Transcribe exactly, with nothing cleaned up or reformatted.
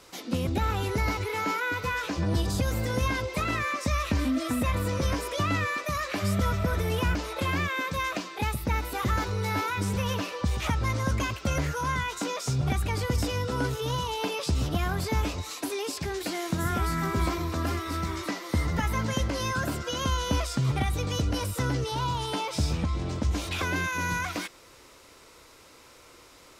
Беда и награда, не чувствуя даже ни сердца, ни взгляда, что буду я рада расстаться однажды. Обману, как ты хочешь, расскажу, чему веришь. Я уже слишком жива. Позабыть не успеешь, разлюбить не сумеешь.